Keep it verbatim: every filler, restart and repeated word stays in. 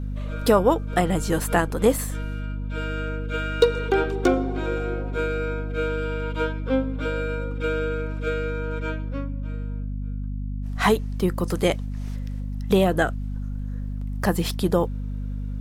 今日もマイラジオスタートです。はい、ということでレアな風邪ひきの